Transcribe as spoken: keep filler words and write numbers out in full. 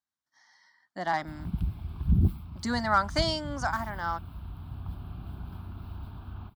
that I'm doing the wrong things, or I don't know.